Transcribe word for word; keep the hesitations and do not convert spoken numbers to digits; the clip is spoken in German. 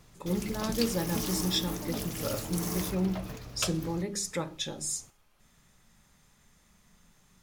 Grundlage seiner wissenschaftlichen Veröffentlichung "Symbolic Structures".